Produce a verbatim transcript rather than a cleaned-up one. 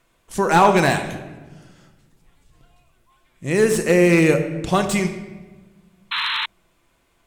for Algonac is a punting